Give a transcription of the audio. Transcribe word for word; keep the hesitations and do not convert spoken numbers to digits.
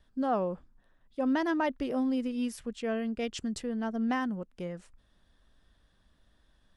No, your manner might be only the ease which your engagement to another man would give.